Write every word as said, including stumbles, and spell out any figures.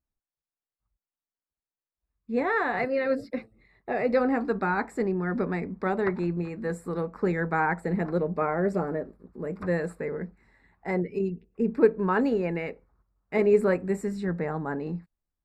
Yeah, I mean, I was I don't have the box anymore, but my brother gave me this little clear box and had little bars on it like this. They were, and he he put money in it, and he's like, "This is your bail money."